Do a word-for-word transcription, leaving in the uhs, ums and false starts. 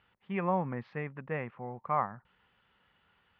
He alone may save the day for Holkar.